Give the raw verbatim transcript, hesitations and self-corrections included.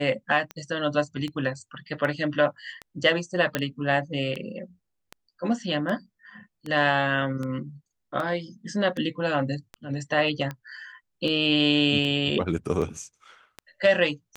ha estado en otras películas, porque por ejemplo, ya viste la película de, ¿cómo se llama? La, mm, ay, es una película donde, donde está ella. Eh, ¿Cuál de todas? Carrie,